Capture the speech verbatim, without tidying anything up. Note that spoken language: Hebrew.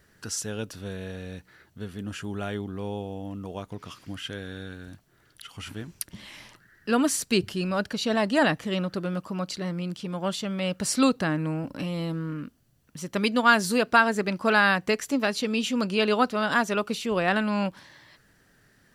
את הסרט ו- והבינו שאולי הוא לא נורא כל כך כמו ש- שחושבים? לא מספיק, כי מאוד קשה להגיע להקרין אותו במקומות של הימין, כי מראש הם פסלו אותנו. זה תמיד נורא הזוי הפער הזה בין כל הטקסטים, ואז שמישהו מגיע לראות ואומר, אה, זה לא קשור, היה לנו